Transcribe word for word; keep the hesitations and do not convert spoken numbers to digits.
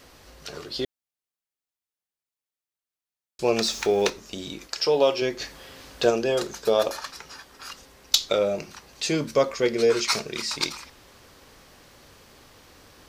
over here. This one's for the control logic. Down there we've got um, two buck regulators. You can't really see